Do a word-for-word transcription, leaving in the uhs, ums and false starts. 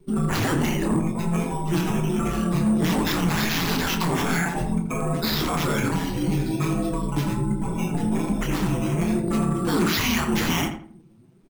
Wawelu. Włączone deszczowe. Z Wawelu. Poruszające.